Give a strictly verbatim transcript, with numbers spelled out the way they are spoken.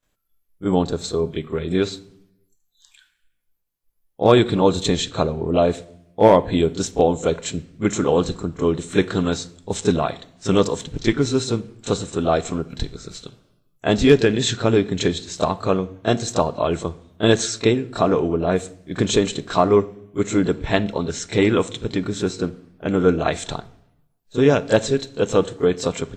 we won't have so big radius. Or you can also change the color over live, or up here the spawn fraction, which will also control the flickeriness of the light. So not of the particle system, just of the light from the particle system. And here at the initial color you can change the start color and the start alpha. And at scale color over live, you can change the color, which will depend on the scale of the particle system and on the lifetime. So yeah, that's it. That's how to create such a